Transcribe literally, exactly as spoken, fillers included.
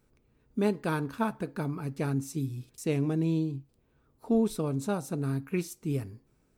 แม่นการฆาตกรรมอาจารย์สีแสงมณีครูสอนศาสนาคริสเตียน